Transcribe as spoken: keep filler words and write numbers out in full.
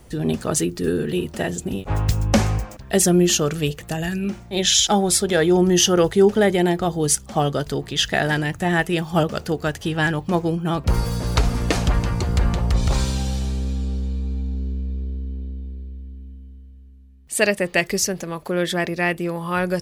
tűnik az idő létezni. Ez a műsor végtelen, és ahhoz, hogy a jó műsorok jók legyenek, ahhoz hallgatók is kellenek, tehát ilyen hallgatókat kívánok magunknak. Szeretettel köszöntöm a Kolozsvári Rádió hallgatókat.